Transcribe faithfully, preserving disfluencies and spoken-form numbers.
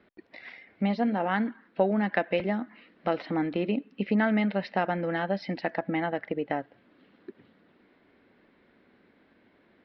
Més endavant fou una capella del cementiri i finalment restà abandonada sense cap mena d'activitat.